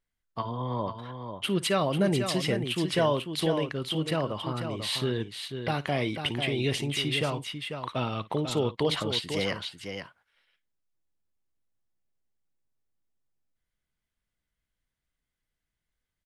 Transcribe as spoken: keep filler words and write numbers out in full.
哦，助教，那你之前助教做那个助教的话，你是大概平均一个星期需要呃工作多长时间呀？